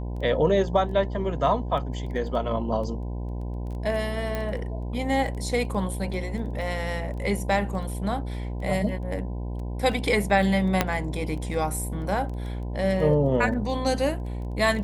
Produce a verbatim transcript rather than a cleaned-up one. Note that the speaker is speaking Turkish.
E, onu ezberlerken böyle daha mı farklı bir şekilde ezberlemem lazım? Ee, yine şey konusuna gelelim, ee, ezber konusuna. Ee, tabii ki ezberlememen gerekiyor aslında. Ee, Hmm. Ben bunları yani